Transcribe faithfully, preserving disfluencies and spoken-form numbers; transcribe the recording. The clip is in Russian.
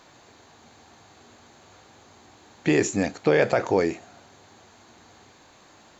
песня кто я такой